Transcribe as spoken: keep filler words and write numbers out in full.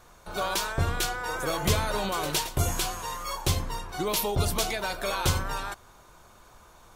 Rabiaro man, doe focus maar queda klaar.